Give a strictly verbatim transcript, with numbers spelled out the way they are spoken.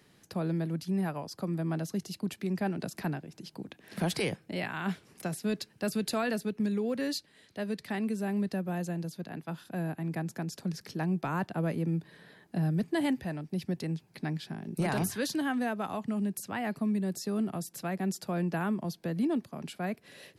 tolle Melodien herauskommen, wenn man das richtig gut spielen kann, und das kann er richtig gut. Verstehe. Ja, das wird, das wird toll, das wird melodisch, da wird kein Gesang mit dabei sein, das wird einfach äh, ein ganz, ganz tolles Klangbad, aber eben äh, mit einer Handpan und nicht mit den Klangschalen. Ja. Und dazwischen haben wir aber auch noch eine Zweierkombination aus zwei ganz tollen Damen aus Berlin und Braunschweig,